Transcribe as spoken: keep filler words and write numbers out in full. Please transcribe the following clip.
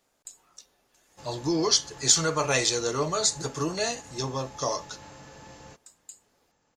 El gust és una barreja d'aromes de pruna i albercoc.